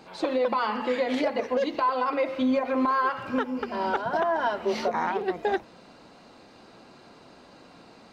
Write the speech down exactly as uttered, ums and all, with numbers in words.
sulle banche che mi ha depositato la mia firma. Ah, ho capito.